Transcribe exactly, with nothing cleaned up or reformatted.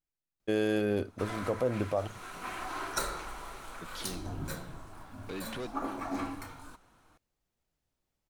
euh, dans une campagne de Paris. Ok. Et toi,